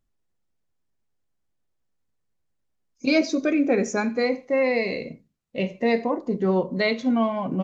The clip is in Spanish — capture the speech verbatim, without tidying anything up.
Sí, es súper interesante este, este deporte. Yo, de hecho, no, no